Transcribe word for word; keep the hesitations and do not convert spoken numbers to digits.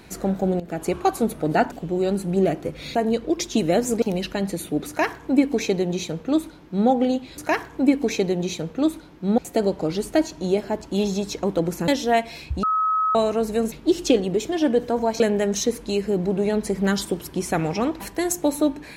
komunikację, płacąc podatki, kupując bilety. Za nieuczciwe względnie mieszkańcy Słupska w wieku siedemdziesiąt plus mogli w wieku siedemdziesiąt plus z tego korzystać i jechać, jeździć autobusami. Że rozwiąz- I chcielibyśmy, żeby to właśnie względem wszystkich budujących nasz słupski samorząd w ten sposób